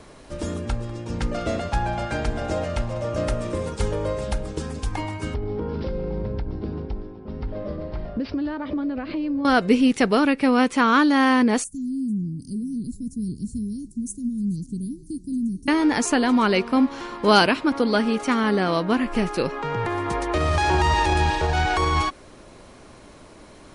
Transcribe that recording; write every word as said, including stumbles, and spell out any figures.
بسم الله الرحمن الرحيم، وبه تبارك وتعالى نستعين. أيها الأخوة والأخوات مستمعينا الكرام في كل مكان، السلام عليكم ورحمة الله تعالى وبركاته.